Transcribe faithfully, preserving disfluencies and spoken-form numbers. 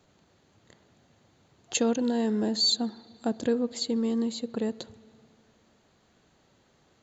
черная месса отрывок семейный секрет